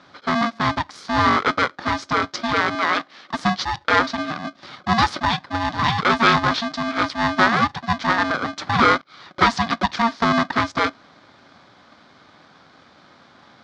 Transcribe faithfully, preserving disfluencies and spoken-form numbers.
homophobic slur that has the T on there, essentially outing him. Well, this week, weirdly, Isaiah Washington has revived the drama of Twitter, posting a picture of former President